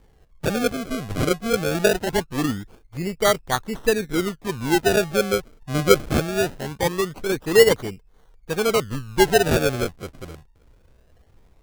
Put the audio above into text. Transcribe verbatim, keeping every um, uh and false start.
আমি যখন সেই ভারতীয় মহিলার কথা পড়ি যিনি তার পাকিস্তানি প্রেমিককে বিয়ে করার জন্য নিজের স্বামীর সন্তান ছেড়ে চলে গেছেন, তখন একটা বিদ্বেষের ভাষা অনুভব করছিলেন।